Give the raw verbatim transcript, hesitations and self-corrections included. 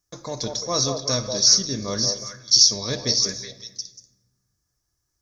cinquante-trois octaves de si bémol qui sont répétées.